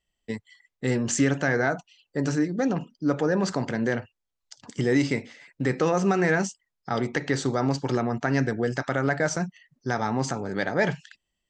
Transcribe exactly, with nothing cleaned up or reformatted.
en cierta edad. Entonces, bueno, lo podemos comprender. Y le dije, de todas maneras, ahorita que subamos por la montaña de vuelta para la casa, la vamos a volver a ver.